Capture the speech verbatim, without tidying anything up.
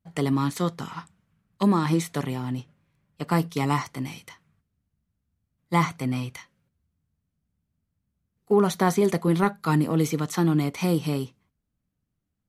ajattelemaan sotaa, omaa historiaani ja kaikkia lähteneitä. Lähteneitä. Kuulostaa siltä, kuin rakkaani olisivat sanoneet hei hei.